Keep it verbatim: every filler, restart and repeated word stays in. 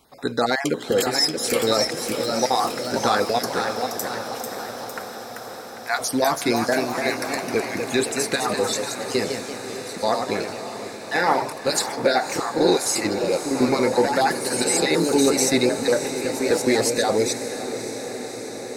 the die into place so that I can lock the die locker. That's locking that that we just established in. It's locked in. Now, let's go back to bullet seating depth. We want to go back to the same bullet seating depth that we established